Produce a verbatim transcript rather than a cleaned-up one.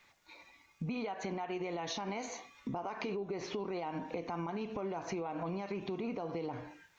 Bilatzen ari dela esanez, badakigu gezurrean eta manipulazioan oinarriturik daudela.